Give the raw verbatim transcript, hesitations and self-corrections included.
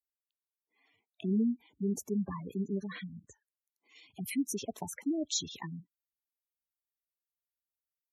Annie nimmt den Ball in ihre Hand. Er fühlt sich etwas knirschig an.